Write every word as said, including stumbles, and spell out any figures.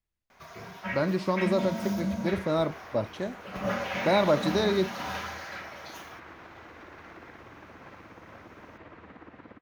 Bence şu anda zaten tek rakipleri Fenerbahçe. Fenerbahçe'de yet-